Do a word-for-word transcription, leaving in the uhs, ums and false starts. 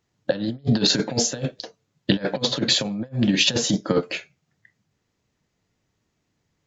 La limite de ce concept est la construction même du châssis-coque.